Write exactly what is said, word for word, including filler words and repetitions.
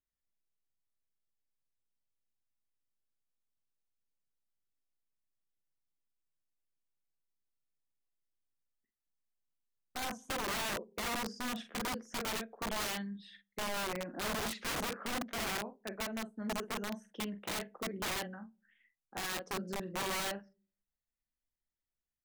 Ah, sei lá, é os uns produtos agora coreanos que a minha esposa comprou. Agora nós andamos a fazer um skincare coreano, ah, todos os dias.